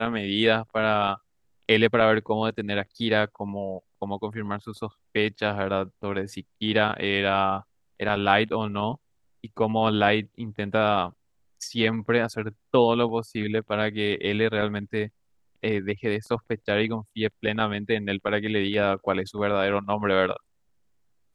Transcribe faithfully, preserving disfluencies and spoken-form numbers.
medidas para L para ver cómo detener a Kira, cómo, cómo confirmar sus sospechas, ¿verdad? Sobre si Kira era, era Light o no, y cómo Light intenta siempre hacer todo lo posible para que L realmente eh, deje de sospechar y confíe plenamente en él para que le diga cuál es su verdadero nombre, ¿verdad?